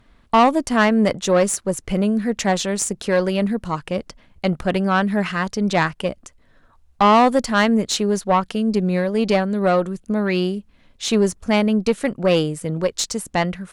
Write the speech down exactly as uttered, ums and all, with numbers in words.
All the time that Joyce was pinning her treasures securely in her pocket and putting on her hat and jacket, all the time that she was walking demurely down the road with Marie, she was planning different ways in which to spend her